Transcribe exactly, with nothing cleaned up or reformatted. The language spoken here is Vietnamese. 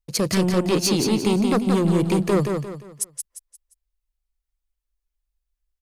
trở thành một địa chỉ uy tín được nhiều người tin tưởng.